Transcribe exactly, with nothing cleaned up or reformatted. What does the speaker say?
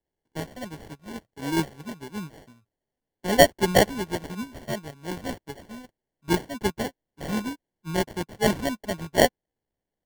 afin de se dire que l'ouvrier de réussir. Alors que Marie et Virginie prennent la maison de Saint-État, Julie, notre troisième candidate,